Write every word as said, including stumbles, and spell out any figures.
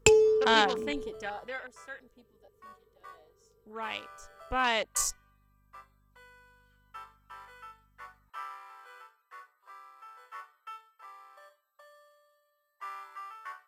But um, people think it does. There are certain people that think it does. Right. But